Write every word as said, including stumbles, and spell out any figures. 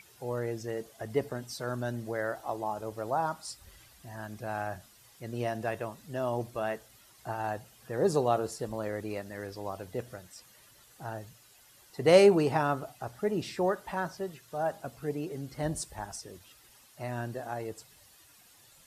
or is it a different sermon where a lot overlaps? And uh, in the end, I don't know, but uh, there is a lot of similarity and there is a lot of difference. Uh, today we have a pretty short passage, but a pretty intense passage. And uh, it's